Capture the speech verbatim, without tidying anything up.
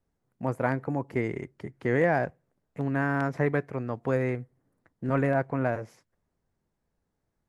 Mostraban como que, que, que vea, una Cybertron no puede, no le da con las,